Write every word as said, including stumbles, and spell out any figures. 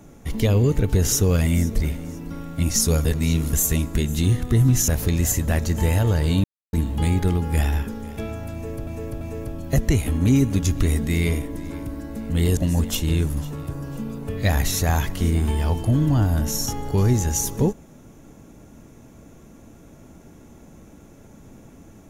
Que a outra pessoa entre em sua vida sem pedir permissão. A felicidade dela em primeiro lugar. É ter medo de perder, mesmo motivo. É achar que algumas coisas pouco